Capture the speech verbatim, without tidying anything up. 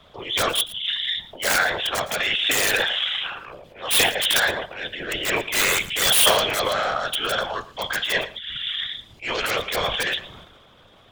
Pues ya eso va a aparèixer, no sé, estrany, però estic veient que, que això no va ajudar a molt poca gent. I bueno, el que va fer és